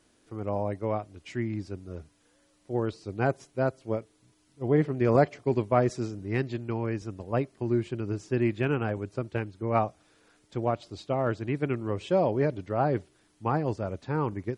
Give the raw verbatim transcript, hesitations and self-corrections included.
from it all. I go out in the trees and the forests, and that's that's what, away from the electrical devices and the engine noise and the light pollution of the city, Jen and I would sometimes go out to watch the stars. And even in Rochelle, we had to drive miles out of town to get